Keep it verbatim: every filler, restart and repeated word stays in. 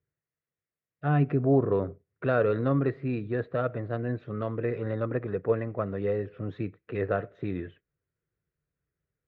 Ay, qué burro. Claro, el nombre sí, yo estaba pensando en su nombre, en el nombre que le ponen cuando ya es un Sith, que es Darth Sidious.